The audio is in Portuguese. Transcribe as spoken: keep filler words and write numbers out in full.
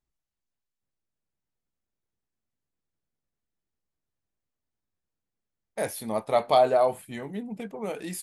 É, se não atrapalhar o filme, não tem problema.